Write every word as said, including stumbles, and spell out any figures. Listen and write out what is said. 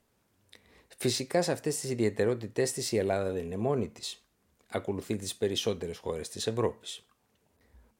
Φυσικά σε αυτές τις ιδιαιτερότητές της η Ελλάδα δεν είναι μόνη της. Ακολουθεί τις περισσότερες χώρες της Ευρώπης.